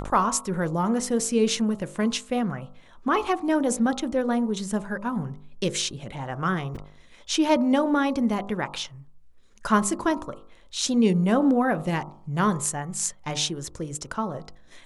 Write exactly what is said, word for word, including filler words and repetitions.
Prost, through her long association with a French family, might have known as much of their language as of her own, if she had had a mind. She had no mind in that direction. Consequently, she knew no more of that nonsense, as she was pleased to call it,